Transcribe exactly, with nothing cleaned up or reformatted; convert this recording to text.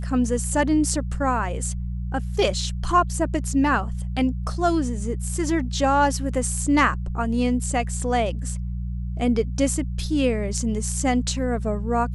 comes a sudden surprise. A fish pops up its mouth and closes its scissored jaws with a snap on the insect's legs, and it disappears in the center of a rock